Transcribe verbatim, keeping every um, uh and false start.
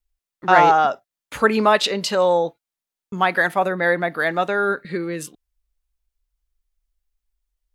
Right. Uh, pretty much until my grandfather married my grandmother, who is